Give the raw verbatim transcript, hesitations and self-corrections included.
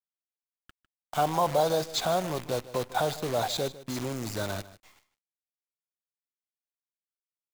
اما بعد از چند مدت با ترس و وحشت بیرون می‌زند.